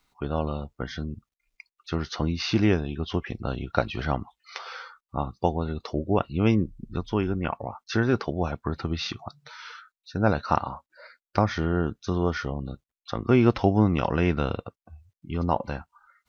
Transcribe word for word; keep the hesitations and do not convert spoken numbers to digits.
回到了本身就是成一系列的一个作品的一个感觉上嘛。啊，包括这个头冠，因为你要做一个鸟啊，其实这个头部还不是特别喜欢。现在来看啊，当时制作的时候呢，整个一个头部的鸟类的一个脑袋